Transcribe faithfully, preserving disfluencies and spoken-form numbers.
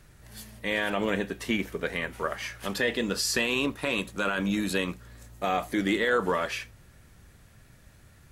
and I'm going to hit the teeth with a hand brush. I'm taking the same paint that I'm using uh, through the airbrush